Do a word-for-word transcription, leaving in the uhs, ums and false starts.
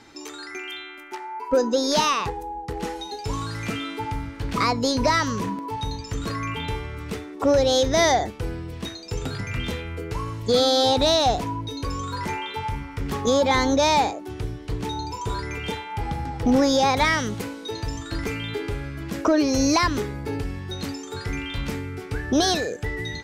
புதிய, அதிகம், குறைவு, ஏறு, இறங்கு, உயரம், குள்ளம், நில்.